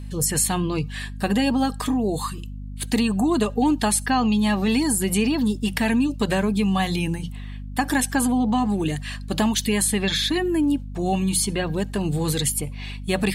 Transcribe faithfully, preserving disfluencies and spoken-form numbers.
со мной, когда я была крохой. В три года он таскал меня в лес за деревней и кормил по дороге малиной. Так рассказывала бабуля, потому что я совершенно не помню себя в этом возрасте. Я